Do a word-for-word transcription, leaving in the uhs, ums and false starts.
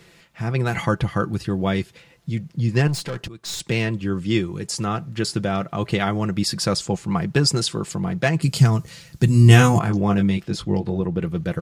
having that heart-to-heart with your wife, you you then start to expand your view. It's not just about, okay, I want to be successful for my business or for my bank account, but now I want to make this world a little bit of a better